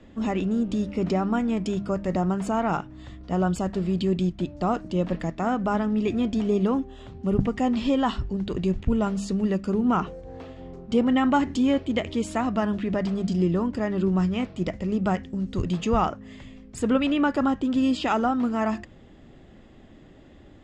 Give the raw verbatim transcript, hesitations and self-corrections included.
hari ini di kediamannya di Kota Damansara. Dalam satu video di TikTok, dia berkata barang miliknya dilelong merupakan helah untuk dia pulang semula ke rumah. Dia menambah dia tidak kisah barang peribadinya dilelong kerana rumahnya tidak terlibat untuk dijual. Sebelum ini, Mahkamah Tinggi Shah Alam mengarahkan